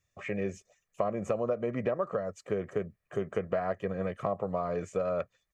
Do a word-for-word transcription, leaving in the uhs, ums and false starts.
option is finding someone that maybe Democrats could could could could back in, in a compromise uh,